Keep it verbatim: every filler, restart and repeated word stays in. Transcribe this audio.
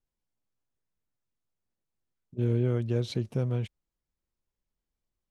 Yo yo, gerçekten ben